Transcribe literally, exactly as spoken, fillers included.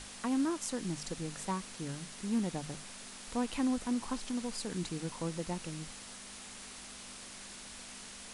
I am not certain as to the exact year, the unit of it, though I can with unquestionable certainty record the decade.